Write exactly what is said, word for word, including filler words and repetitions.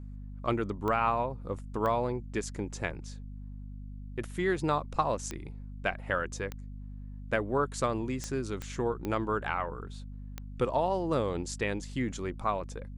under the brow of thralling discontent. It fears not policy, that heretic, that works on leases of short-numbered hours, but all alone stands hugely politic.